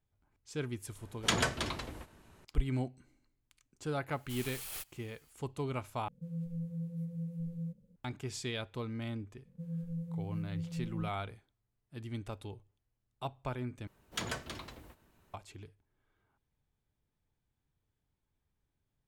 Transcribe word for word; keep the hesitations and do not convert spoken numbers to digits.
Servizio fotografico. Primo, c'è da capire che fotografare, anche se attualmente con il cellulare è diventato apparentemente facile,